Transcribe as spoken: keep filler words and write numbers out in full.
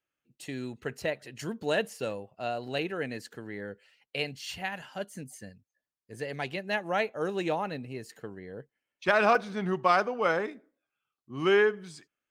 to protect Drew Bledsoe uh, later in his career, and Chad Hutchinson. Is it, am I getting that right? Early on in his career. Chad Hutchinson, who, by the way, lives